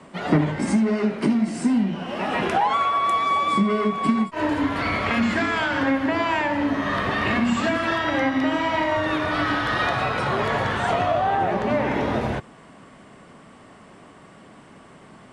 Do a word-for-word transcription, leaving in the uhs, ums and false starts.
C A P C. C A P C.